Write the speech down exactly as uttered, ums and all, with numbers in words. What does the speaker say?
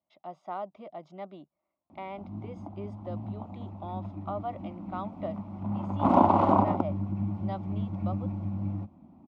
असाध्य अजनबी and this is the beauty of our encounter. इसी की यात्रा है नवनीत बहुत